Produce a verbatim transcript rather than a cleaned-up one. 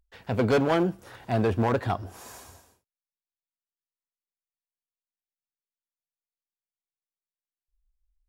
Have a good one, and there's more to come.